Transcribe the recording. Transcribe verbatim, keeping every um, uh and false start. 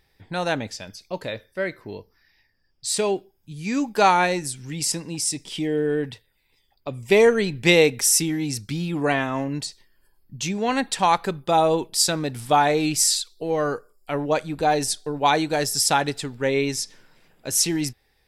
No, that makes sense. Okay, very cool. So you guys recently secured a very big Series B round. Do you want to talk about some advice or or what you guys or why you guys decided to raise a Series